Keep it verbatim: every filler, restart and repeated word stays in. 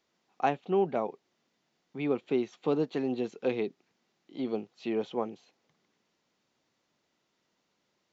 I have no doubt we will face further challenges ahead, even serious ones.